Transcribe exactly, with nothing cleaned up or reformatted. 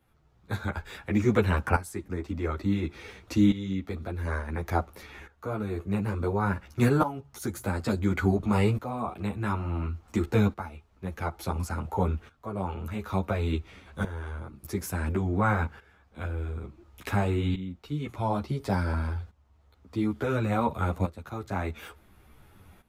อันนี้คือปัญหาคลาสสิกเลยทีเดียวที่ที่เป็นปัญหานะครับก็เลยแนะนำไปว่างั้นลองศึกษาจาก YouTube ไหมก็แนะนำติวเตอร์ไปนะครับ สองสาม คนก็ลองให้เขาไปศึกษาดูว่าใครที่พอที่จะติวเตอร์แล้วอพอจะเข้าใจ